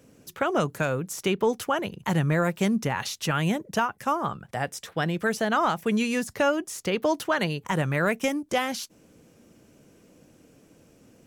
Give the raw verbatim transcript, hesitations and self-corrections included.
Promo code staple twenty at american giant dot com. That's twenty percent off when you use code staple twenty at american